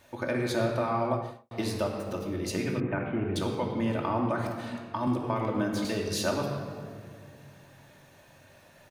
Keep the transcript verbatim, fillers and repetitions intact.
nog ergens uit te halen, is dat, dat jullie zeggen van ja, geef eens ook wat meer aandacht aan de parlementsleden zelf.